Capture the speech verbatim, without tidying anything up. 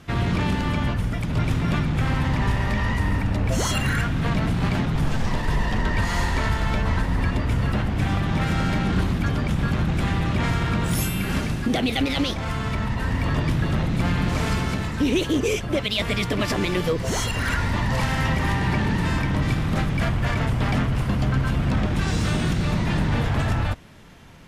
Dame, dame, dame. Debería hacer esto más a menudo.